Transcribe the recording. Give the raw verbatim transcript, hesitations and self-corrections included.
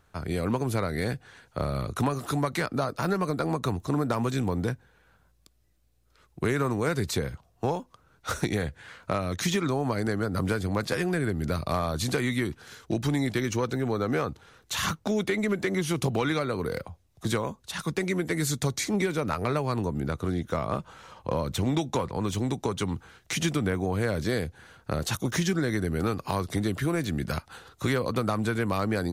아, 예, 얼마큼 사랑해? 아, 그만큼, 그만밖에, 나, 하늘만큼 땅만큼. 그러면 나머지는 뭔데? 왜 이러는 거야, 대체? 어? 예. 아, 퀴즈를 너무 많이 내면 남자는 정말 짜증내게 됩니다. 아, 진짜 여기 오프닝이 되게 좋았던 게 뭐냐면, 자꾸 땡기면 땡길수록 더 멀리 가려고 그래요. 그죠? 자꾸 땡기면 땡길수록 더 튕겨져 나가려고 하는 겁니다. 그러니까, 어, 정도껏, 어느 정도껏 좀 퀴즈도 내고 해야지, 아, 자꾸 퀴즈를 내게 되면은, 아, 굉장히 피곤해집니다. 그게 어떤 남자들의 마음이 아닌